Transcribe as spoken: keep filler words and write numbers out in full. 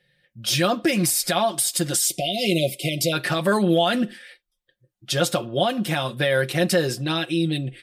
Jumping stomps to the spine of Kenta. Cover one. Just a one count there. Kenta is not even